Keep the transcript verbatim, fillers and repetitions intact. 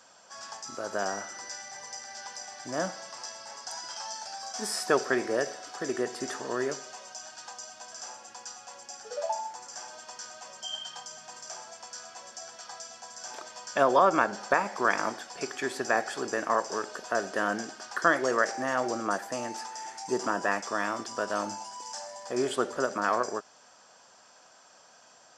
But, uh, you know, this is still pretty good. Pretty good tutorial. And a lot of my background pictures have actually been artwork I've done. Currently, right now, one of my fans did my background, but um, I usually put up my artwork.